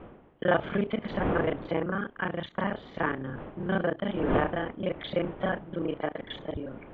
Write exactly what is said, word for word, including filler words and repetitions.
La fruita que s'emmagatzema ha d'estar sana, no deteriorada i exempta d'humitat exterior.